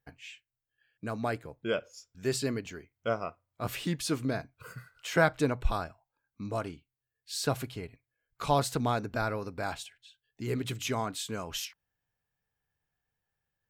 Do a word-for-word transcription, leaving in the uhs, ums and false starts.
Now, Michael. Yes. This imagery uh-huh. of heaps of men trapped in a pile, muddy, suffocating, calls to mind the Battle of the Bastards. The image of Jon Snow.